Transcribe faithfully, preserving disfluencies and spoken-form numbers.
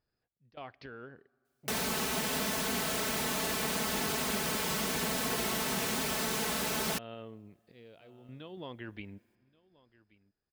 Doctor um I will no longer be no longer be